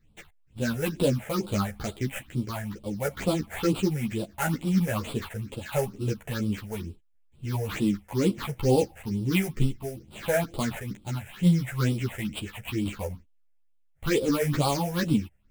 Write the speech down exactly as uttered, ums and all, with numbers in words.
The LibDem Photo package combines a website, social media and email system to help LibDems win. You will receive great support from real people, fair pricing and a huge range of features to choose from. Play arrange are already.